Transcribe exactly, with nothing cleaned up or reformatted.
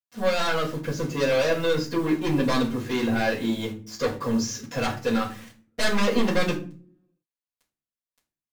har jag äran att få presentera ännu en stor innebandyprofil här i Stockholms trakterna. En innebandy